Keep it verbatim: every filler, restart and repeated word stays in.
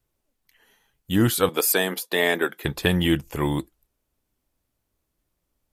Use of the same standard continued through